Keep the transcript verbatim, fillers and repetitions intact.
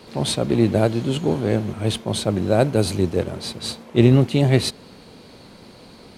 responsabilidade dos governos, a responsabilidade das lideranças. Ele não tinha receio